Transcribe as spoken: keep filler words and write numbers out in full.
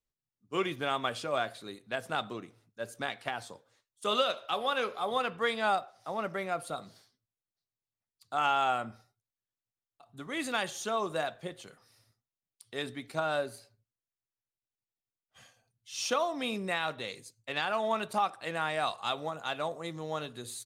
Booty's been on my show, actually. That's not Booty. That's Matt Castle. So look, I want to I want to bring up I want to bring up something. Um, the reason I show that picture is because show me nowadays, and I don't want to talk N I L. I want I don't even want to dis,